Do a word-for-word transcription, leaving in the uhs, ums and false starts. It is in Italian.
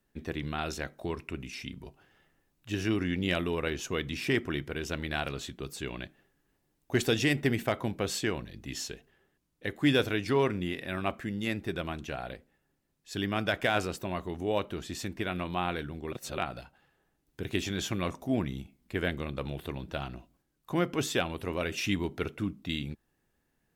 rimase a corto di cibo. Gesù riunì allora i suoi discepoli per esaminare la situazione. «Questa gente mi fa compassione», disse. «È qui da tre giorni e non ha più niente da mangiare. Se li manda a casa a stomaco vuoto si sentiranno male lungo la strada, perché ce ne sono alcuni che vengono da molto lontano. Come possiamo trovare cibo per tutti?»